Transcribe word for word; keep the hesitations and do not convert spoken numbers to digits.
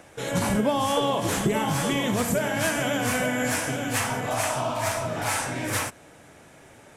أربعة يعني حسين.